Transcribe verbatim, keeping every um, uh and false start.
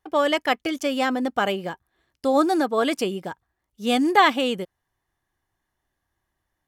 പോലെ കട്ടിൽ ചെയ്യാമെന്ന് പറയുക, തോന്നുന്ന പോലെ ചെയ്യുക. എന്താ ഹേ ഇത്!